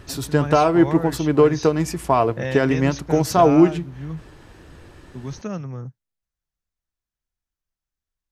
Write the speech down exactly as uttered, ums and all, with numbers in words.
sustentável, e para o consumidor mais, então nem se fala, porque é, é alimento com saúde. Viu? Tô gostando, mano.